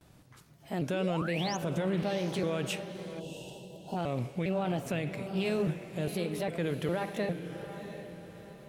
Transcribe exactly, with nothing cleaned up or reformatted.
And then on behalf of everybody, George, uh, we want to thank you as the executive director